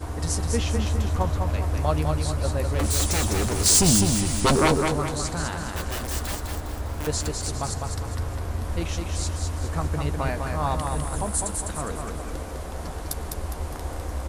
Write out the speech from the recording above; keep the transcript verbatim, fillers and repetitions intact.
It is sufficient to contemplate the monuments of their great struggle with the sea in order to understand. This distance must be patience, accompanied by a calm and constant courage.